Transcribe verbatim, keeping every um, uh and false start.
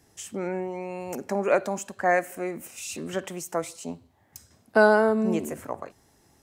tą, tą sztukę w, w rzeczywistości um, niecyfrowej?